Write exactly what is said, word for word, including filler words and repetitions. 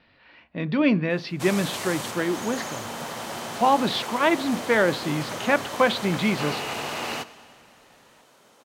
In doing this, he demonstrates great wisdom. While the scribes and Pharisees kept questioning Jesus,